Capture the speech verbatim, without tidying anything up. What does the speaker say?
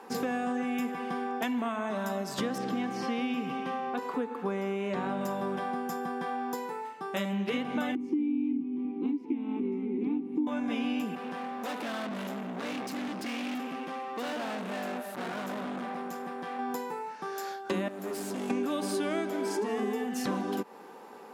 valley, and my eyes just can't see a quick way out. And it might seem I'm scattered for me, like I'm in way too deep, but I have found every single circumstance I can